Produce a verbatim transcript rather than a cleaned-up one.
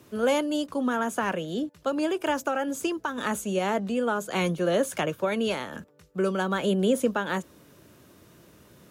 Lenny Kumalasari, pemilik restoran Simpang Asia di Los Angeles, California. Belum lama ini Simpang Asia